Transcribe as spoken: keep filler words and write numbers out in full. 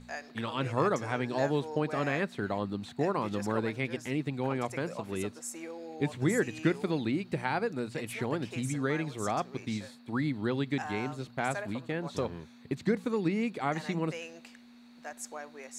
you know, unheard of, having all those points unanswered on them, scored on them, where they can't get anything going offensively. It's it's weird. It's good for the league to have it, and it's showing the T V ratings are up with these three really good games this past weekend. So it's good for the league. Obviously, want to. That's why we're